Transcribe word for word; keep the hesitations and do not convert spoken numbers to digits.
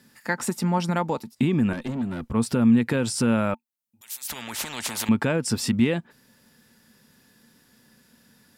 как с этим можно работать. Именно, именно. Просто, мне кажется, большинство мужчин очень замыкаются в себе.